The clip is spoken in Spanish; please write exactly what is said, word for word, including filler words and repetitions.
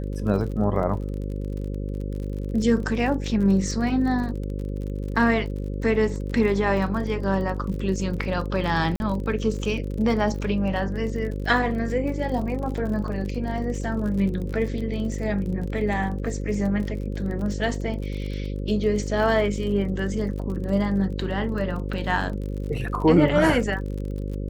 Se me hace como raro. Yo creo que me suena. A ver, pero, es- pero ya habíamos llegado a la conclusión que era operada, ¿no? Porque es que de las primeras veces, a ver, no sé si sea la misma, pero me acuerdo que una vez estábamos viendo un perfil de Instagram y una pelada, pues precisamente que tú me mostraste, y yo estaba decidiendo si el culo era natural o era operado. El Esa culo. era esa.